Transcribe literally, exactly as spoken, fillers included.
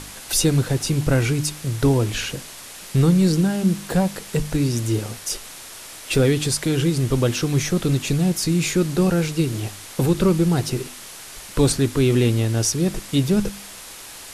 Все мы хотим прожить дольше, но не знаем, как это сделать. Человеческая жизнь, по большому счету, начинается еще до рождения, в утробе матери. После появления на свет идет